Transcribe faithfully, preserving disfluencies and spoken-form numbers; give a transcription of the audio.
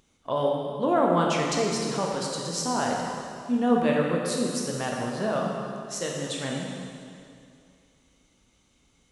Oh, Laura wants your taste to help us to decide. You know better what suits than Mademoiselle, said Miss Rennie.